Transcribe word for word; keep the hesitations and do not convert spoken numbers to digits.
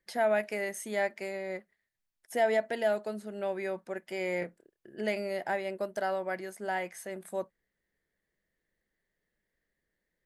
chava que decía que se había peleado con su novio porque le había encontrado varios likes en fotos